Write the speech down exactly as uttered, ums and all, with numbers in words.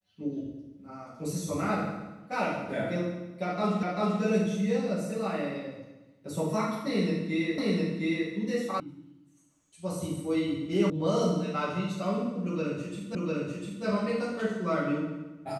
no, na concessionária, cara, é. cartão, de, cartão de garantia, sei lá, é, é só falar que tem, né? Porque, tem, né? Porque tudo esse fato, tipo assim, foi eu, humano, né, a gente tal, não cobriu garantia, tipo, cobriu garantia, tipo, levar bem tanto particular, viu? Ah,